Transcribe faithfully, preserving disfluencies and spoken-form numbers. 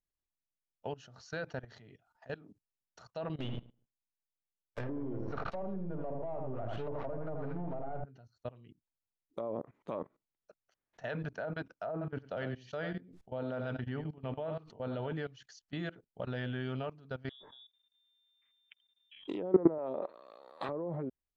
أو شخصية تاريخية. حلو. تختار مين؟ حلو، تختار مين من الأربعة دول عشان لو خرجنا منهم أنا عارف أنت هتختار مين. طبعا طبعا. تحب تقابل ألبرت أينشتاين ولا نابليون بونابرت ولا ويليام شكسبير ولا ليوناردو دافنشي؟ يعني انا هروح